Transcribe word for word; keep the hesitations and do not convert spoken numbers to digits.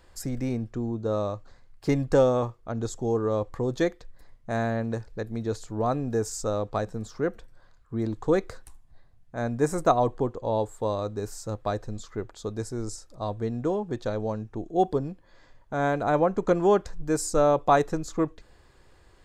C D into the Kinter underscore uh, project, and let me just run this uh, Python script real quick. And this is the output of uh, this uh, Python script. So this is a window which I want to open, and I want to convert this uh, Python script